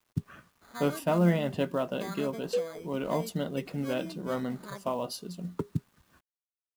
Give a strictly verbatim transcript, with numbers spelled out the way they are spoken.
Both Valery and her brother, Gilbert, would ultimately convert to Roman Catholicism.